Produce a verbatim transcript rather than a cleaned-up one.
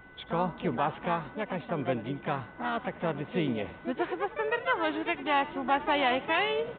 Szko, kiełbaska, jakaś tam wędlinka, a tak tradycyjnie. No to chyba standardowo, że tak była kiełbasa, jajka i